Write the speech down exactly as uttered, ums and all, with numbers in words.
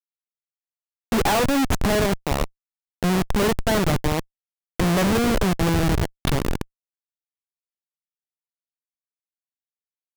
The album's title track, and replaced by Record, The Memory of William James.